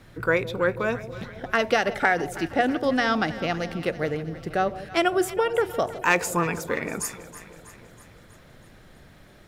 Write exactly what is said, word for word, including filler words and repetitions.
Great to work with. I've got a car that's dependable now. My family can get where they need to go, and it was wonderful. Excellent experience.